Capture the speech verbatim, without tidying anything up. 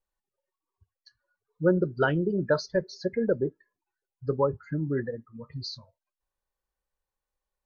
When the blinding dust had settled a bit, the boy trembled at what he saw.